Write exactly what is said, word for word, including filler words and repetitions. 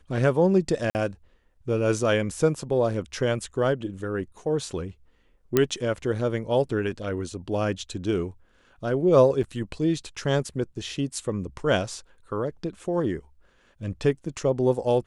I have only to add that as I am sensible I have transcribed it very coarsely, which after having altered it I was obliged to do, I will, if you please to transmit the sheets from the press, correct it for you, and take the trouble of altering